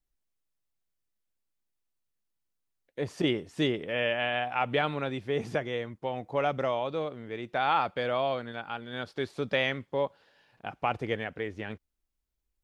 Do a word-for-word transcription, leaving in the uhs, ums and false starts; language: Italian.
Eh sì, sì, eh, abbiamo una difesa che è un po' un colabrodo in verità, però nella- al- nello stesso tempo, a parte che ne ha presi anche